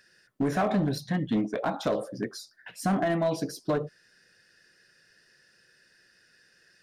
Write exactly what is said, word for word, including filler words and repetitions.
Without understanding the actual physics, some animals exploit